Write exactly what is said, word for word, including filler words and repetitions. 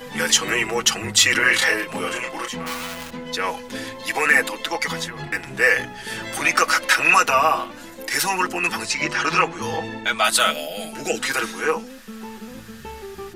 야, 저는 뭐 정치를 잘 뭐 여전히 모르지만 진짜 이번에 더 뜨겁게 같이 했는데 보니까 각 당마다 대선 후보를 뽑는 방식이 다르더라고요. 네, 맞아요. 뭐가 어떻게 다른 거예요?